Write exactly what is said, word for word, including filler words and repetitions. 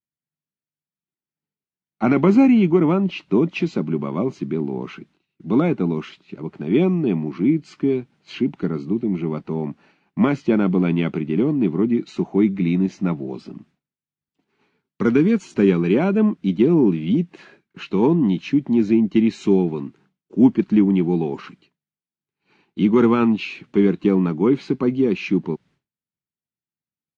А на базаре Егор Иванович тотчас облюбовал себе лошадь. Была эта лошадь обыкновенная, мужицкая, с шибко раздутым животом. Масти она была неопределенной, вроде сухой глины с навозом. Продавец стоял рядом и делал вид, что он ничуть не заинтересован, купит ли у него лошадь. Егор Иванович повертел ногой в сапоге, ощупал.